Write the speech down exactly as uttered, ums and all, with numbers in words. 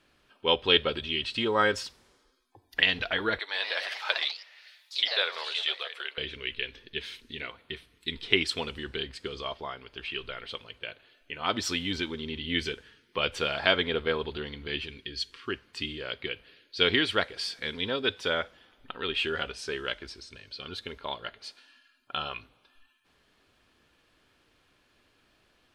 Well played by the G H T Alliance, and I recommend everybody keep that enormous shield up for Invasion Weekend, if, you know, if in case one of your bigs goes offline with their shield down or something like that. You know, obviously use it when you need to use it, but uh, having it available during Invasion is pretty uh, good. So here's Rekkus, and we know that, uh, I'm not really sure how to say Rekkus' name, so I'm just going to call it Rekkus. Um,